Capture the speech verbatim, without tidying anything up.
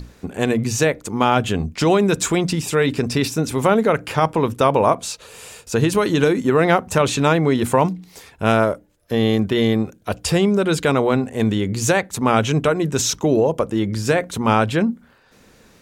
an exact margin. Join the twenty-three contestants. We've only got a couple of double-ups. So here's what you do. You ring up, tell us your name, where you're from, uh, and then a team that is going to win and the exact margin. Don't need the score, but the exact margin.